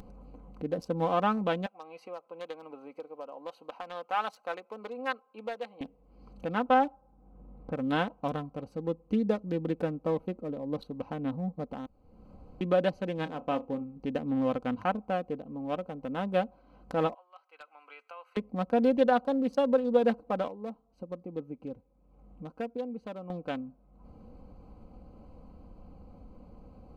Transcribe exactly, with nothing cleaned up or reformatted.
Tidak semua orang banyak mengisi waktunya dengan berzikir kepada Allah Subhanahu wa taala sekalipun ringan ibadahnya. Kenapa? Karena orang tersebut tidak diberikan taufik oleh Allah Subhanahu wa taala. Ibadah seringan apapun, tidak mengeluarkan harta, tidak mengeluarkan tenaga, kalau Allah tidak memberi taufik, maka dia tidak akan bisa beribadah kepada Allah seperti berzikir. Maka pian bisa renungkan,